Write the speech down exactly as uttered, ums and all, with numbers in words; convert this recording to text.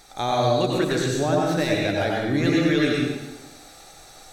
I'll look for this one thing that I really, really